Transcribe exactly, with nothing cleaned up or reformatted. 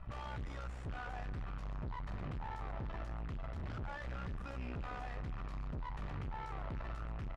on your side. I got the night.